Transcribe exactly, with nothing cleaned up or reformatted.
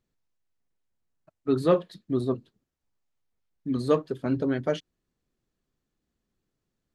بالظبط بالظبط بالظبط، فانت ما ينفعش.